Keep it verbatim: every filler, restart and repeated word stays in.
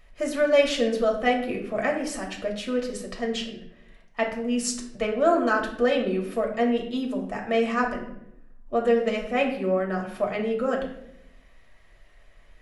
His relations will thank you for any such gratuitous attention. At least they will not blame you for any evil that may happen, whether they thank you or not for any good.